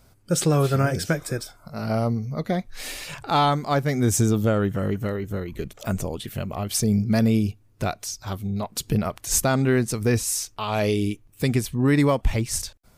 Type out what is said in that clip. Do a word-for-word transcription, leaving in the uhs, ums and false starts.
That's lower than I expected. Um, okay. Um, I think this is a very, very, very, very good anthology film. I've seen many that have not been up to standards of this. I think it's really well paced.